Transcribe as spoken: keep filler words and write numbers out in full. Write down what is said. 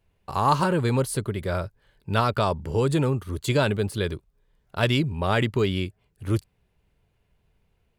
ఆహార విమర్శకుడిగా, నాకా భోజనం రుచిగా అనిపించలేదు. అది మాడిపోయి, రు